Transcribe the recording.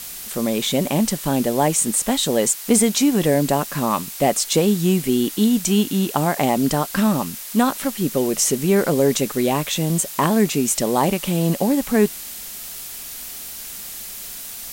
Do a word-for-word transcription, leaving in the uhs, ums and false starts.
information and to find a licensed specialist, visit Juvederm dot com. That's J U V E D E R M dot com. Not for people with severe allergic reactions, allergies to lidocaine, or the protein